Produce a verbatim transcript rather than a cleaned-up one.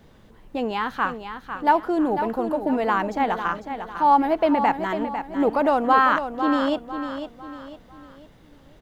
อย่างเงี้ยค่ะแล้วคือหนูเป็นคนควบคุมเวลาไม่ใช่เหรอคะพอมันไม่เป็นไปแบบนั้นหนูก็โดนว่าทีนี้